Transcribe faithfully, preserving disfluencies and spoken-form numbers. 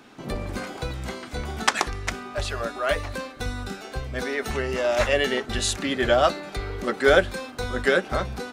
That should work, right? Maybe if we uh, edit it and just speed it up. Look good? Look good, huh?